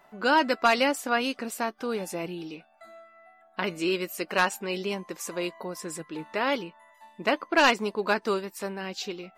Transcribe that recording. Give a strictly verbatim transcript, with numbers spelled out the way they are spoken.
Гада поля своей красотой озарили, а девицы красные ленты в свои косы заплетали, да к празднику готовиться начали.